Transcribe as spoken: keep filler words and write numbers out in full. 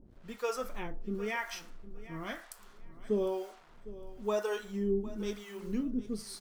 because of act and reaction. All right. So whether you maybe you knew this was